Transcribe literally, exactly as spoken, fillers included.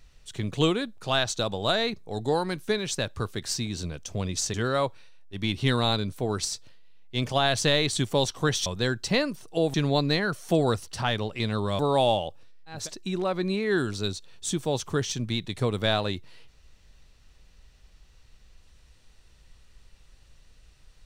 It's concluded, Class double A. O'Gorman finished that perfect season at twenty-six and oh. They beat Huron in force. In Class A, Sioux Falls Christian, their tenth over won their fourth title in a row overall. Last eleven years as Sioux Falls Christian beat Dakota Valley